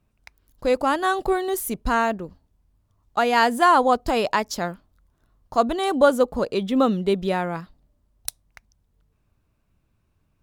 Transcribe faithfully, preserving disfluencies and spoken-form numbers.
Kwekwaanankor no si paado. Ɔyɛ adze a wɔtɔe akyɛr. Kɔbene bɔ dze kɔ edwuma mu da biara.